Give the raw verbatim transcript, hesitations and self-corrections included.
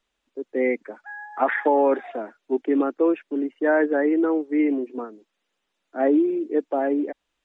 Teteca, a força, o que matou os policiais aí não vimos, mano. Aí, epa, aí